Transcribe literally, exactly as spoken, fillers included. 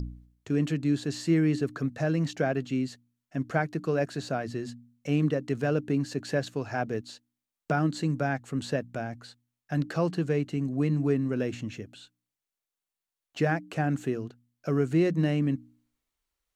to introduce a series of compelling strategies and practical exercises aimed at developing successful habits, bouncing back from setbacks, and cultivating win-win relationships. Jack Canfield, a revered name in